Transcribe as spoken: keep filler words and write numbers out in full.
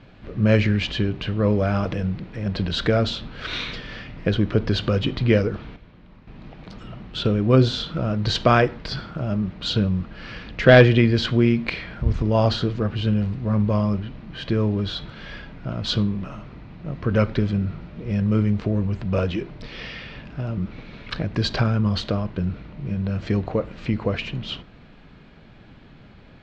measures to, to roll out and, and to discuss as we put this budget together. So it was, uh, despite um, some tragedy this week with the loss of Representative Rumbaugh, still was uh, some uh, productive in, in moving forward with the budget. Um, at this time, I'll stop and, and uh, field a few questions.